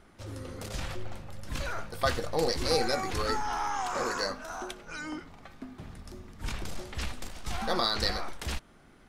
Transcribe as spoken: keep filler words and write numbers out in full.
If I could only aim, that'd be great. There we go. Come on, damn it.